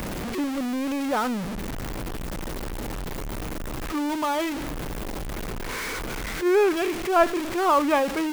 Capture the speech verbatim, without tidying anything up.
ดูมันนี้หรือยังรู้ไหมเรื่องนั้นกลายเป็นข่าวใหญ่ไป